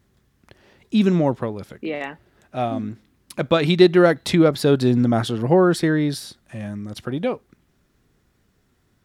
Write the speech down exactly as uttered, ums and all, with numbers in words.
even more prolific. Yeah. Um, mm-hmm. But he did direct two episodes in the Masters of Horror series, and that's pretty dope.